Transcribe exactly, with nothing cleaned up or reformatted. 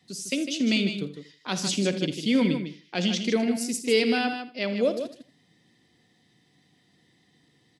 sentimento assistindo aquele filme, a gente criou um sistema, é um outro